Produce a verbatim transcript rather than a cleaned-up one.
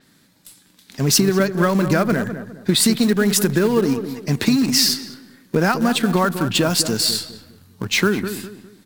And we see the Roman governor who's seeking to bring stability and peace without much regard for justice or truth.